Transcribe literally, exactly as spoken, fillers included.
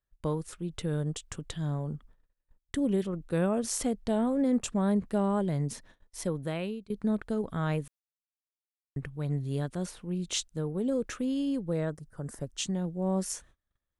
Both returned to town. Two little girls sat down and twined garlands, so they did not go either. And when the others reached the willow tree where the confectioner was,